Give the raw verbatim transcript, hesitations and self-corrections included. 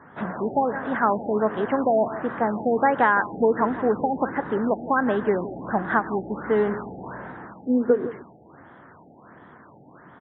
指揮之後四個幾鐘嘅接近最低價，每桶負三十七點六三美元，同客戶結算。嗯